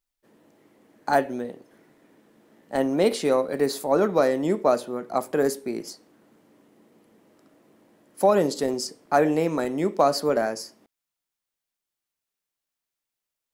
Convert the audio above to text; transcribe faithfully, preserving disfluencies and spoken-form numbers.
admin, and make sure it is followed by a new password after a space. For instance, I will name my new password as